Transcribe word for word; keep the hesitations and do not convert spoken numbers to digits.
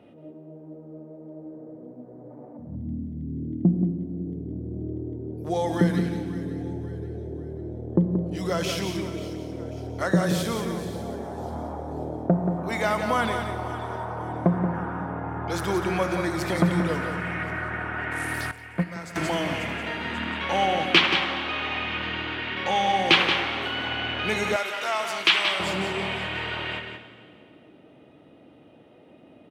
War ready. You got shooters. I got shooters. We got money. Let's do what the mother niggas can't do though. Mastermind. Oh. Oh. Nigga got a thousand guns, nigga.